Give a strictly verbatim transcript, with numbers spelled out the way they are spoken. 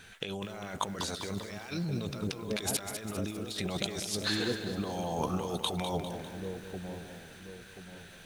en una conversación real, no tanto lo que está en los libros, sino que es lo, lo como